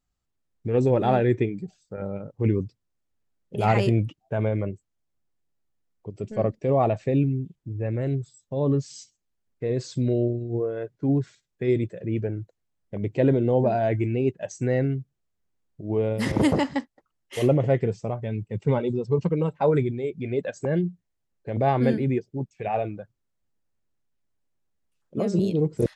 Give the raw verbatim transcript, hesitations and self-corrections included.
بالمناسبة هو الأعلى مم. ريتنج في آه، هوليوود. دي الأعلى حقيقة. ريتنج تماما. كنت مم. اتفرجت له على فيلم زمان خالص، كان اسمه توث فيري تقريبا. كان بيتكلم ان هو مم. بقى جنية اسنان و والله ما فاكر الصراحة كان كان فيلم عن ايه، بس كنت فاكر ان هو اتحول لجنية جنية اسنان. كان بقى عمال مم. ايه بيخوض في العالم ده. لا بس برضه جميل. روك